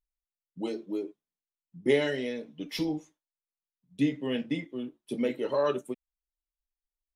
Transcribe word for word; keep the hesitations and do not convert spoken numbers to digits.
with with burying the truth deeper and deeper to make it harder for